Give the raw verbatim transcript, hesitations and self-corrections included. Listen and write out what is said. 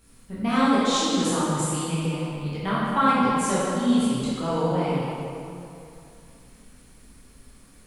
But now that she was on the scene again, he did not find it so easy to go away.